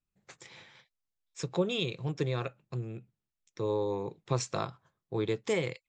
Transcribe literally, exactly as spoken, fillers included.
そこに、本当にあら、うんと、パスタを入れて、